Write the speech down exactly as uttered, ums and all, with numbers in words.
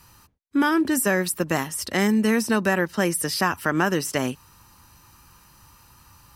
Mom deserves the best, and there's no better place to shop for Mother's Day